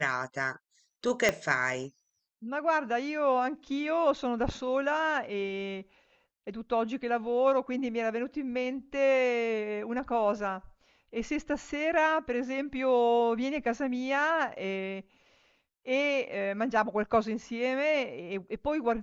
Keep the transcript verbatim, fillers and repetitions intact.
separata. Tu che fai? Ma guarda, io anch'io sono da sola e è tutt'oggi che lavoro, quindi mi era venuto in mente una cosa. E se stasera, per esempio, vieni a casa mia e, e, eh, mangiamo qualcosa insieme e, e poi guar-